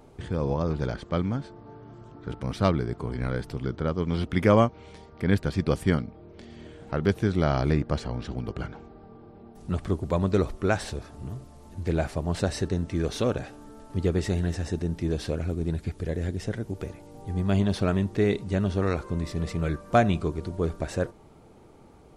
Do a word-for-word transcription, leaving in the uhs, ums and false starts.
Colegio de Abogados de Las Palmas, responsable de coordinar a estos letrados, nos explicaba que en esta situación a veces la ley pasa a un segundo plano. Nos preocupamos de los plazos, ¿no? De las famosas setenta y dos horas. Muchas veces en esas setenta y dos horas lo que tienes que esperar es a que se recupere. Yo me imagino solamente ya no solo las condiciones, sino el pánico que tú puedes pasar.